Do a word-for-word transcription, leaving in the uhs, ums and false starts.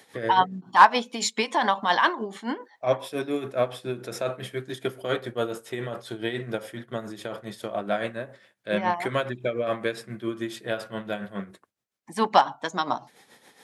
Okay. Ähm, darf ich dich später noch mal anrufen? Absolut, absolut. Das hat mich wirklich gefreut, über das Thema zu reden. Da fühlt man sich auch nicht so alleine. Ähm, Ja. kümmere dich aber am besten du dich erst mal um deinen Hund. Super, das machen wir.